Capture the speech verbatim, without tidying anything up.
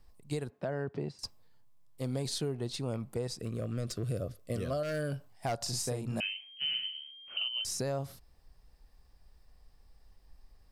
get a therapist, and make sure that you invest in your mental health and yeah. learn how to say no. Self.